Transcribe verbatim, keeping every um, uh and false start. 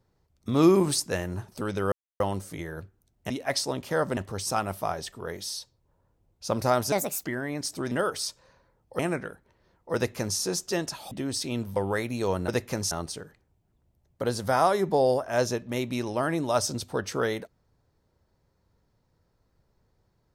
moves then through their own fear, and the excellent care of it personifies grace. Sometimes there's experience through the nurse or janitor, or the consistent producing the radio and the announcer. But as valuable as it may be, learning lessons portrayed